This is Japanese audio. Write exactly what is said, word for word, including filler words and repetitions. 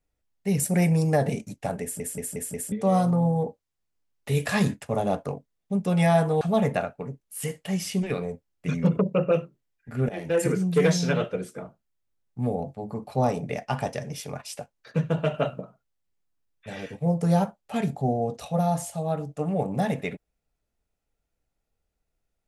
で、それみんなで行ったんです、です、です、です。です本当はあええの、でかい虎だと、本当にあの、噛まれたらこれ絶対死ぬよねっていうぐらい、大丈夫です。全怪我しなかっ然、たですか？ もう僕怖いんで赤ちゃんにしました。なので、本当やっぱりこう、虎触るともう慣れてる